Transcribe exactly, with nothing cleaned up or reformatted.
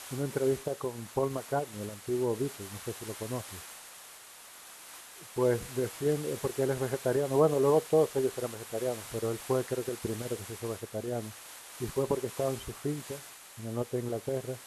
una entrevista con Paul McCartney, el antiguo Beatle, no sé si lo conoces. Pues decían, eh, porque él es vegetariano, bueno, luego todos ellos eran vegetarianos, pero él fue creo que el primero que se hizo vegetariano, y fue porque estaba en su finca, en el norte de Inglaterra,